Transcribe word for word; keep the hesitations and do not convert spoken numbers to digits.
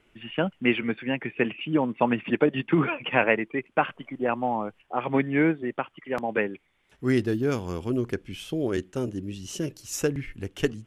musiciens, mais je me souviens que celle-ci, on ne s'en méfiait pas du tout, car elle était particulièrement euh, harmonieuse et particulièrement belle. Oui, d'ailleurs, Renaud Capuçon est un des musiciens qui salue la qualité